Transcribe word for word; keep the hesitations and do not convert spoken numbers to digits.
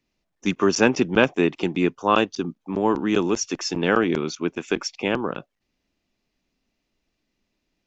The presented method can be applied to more realistic scenarios with a fixed camera.